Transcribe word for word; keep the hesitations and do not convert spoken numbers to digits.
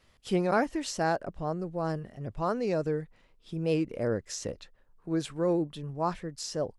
King Arthur sat upon the one, and upon the other he made Eric sit, who was robed in watered silk,